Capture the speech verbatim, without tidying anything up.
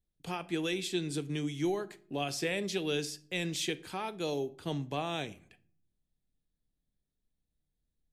populations of New York, Los Angeles, and Chicago combined.